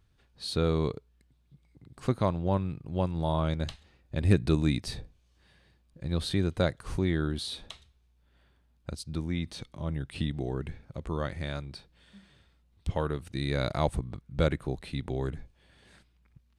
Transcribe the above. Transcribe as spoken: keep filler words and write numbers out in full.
So click on one, one line and hit delete. And you'll see that that clears. That's delete on your keyboard, upper right hand part of the uh, alphabetical keyboard.